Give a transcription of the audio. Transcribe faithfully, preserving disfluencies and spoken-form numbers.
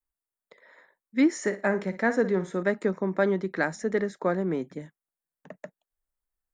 Visse anche a casa di un suo vecchio compagno di classe delle scuole medie.